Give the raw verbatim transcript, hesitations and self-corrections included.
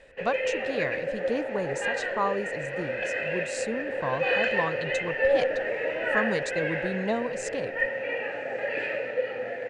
But Tregear, if he gave way to such follies as these, would soon fall headlong into a pit from which there would be no escape.